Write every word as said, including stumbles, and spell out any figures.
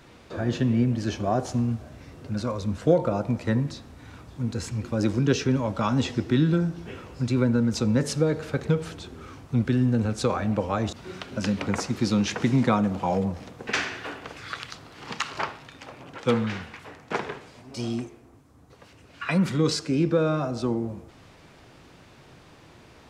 Teilchen nehmen, diese schwarzen, die man so aus dem Vorgarten kennt. Und das sind quasi wunderschöne organische Gebilde. Und die werden dann mit so einem Netzwerk verknüpft und bilden dann halt so einen Bereich. Also im Prinzip wie so ein Spinnengarn im Raum. Ähm, die Einflussgeber, also